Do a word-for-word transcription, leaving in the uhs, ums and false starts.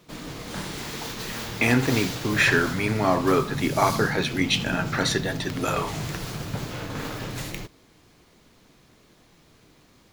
Anthony Boucher meanwhile wrote that the author has reached an unprecedented low.